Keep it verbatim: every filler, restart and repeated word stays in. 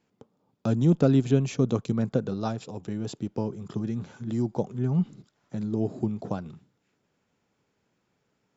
a new television show documented the lives of various people including Liew Geok Leong and Loh Hoong Kwan